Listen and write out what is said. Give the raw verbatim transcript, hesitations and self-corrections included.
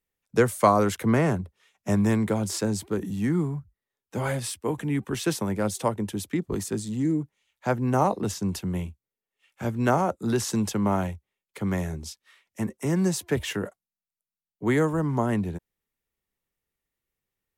their father's command. And then God says, but you, though I have spoken to you persistently, God's talking to his people. He says, you have not listened to me, have not listened to my commands. And in this picture, we are reminded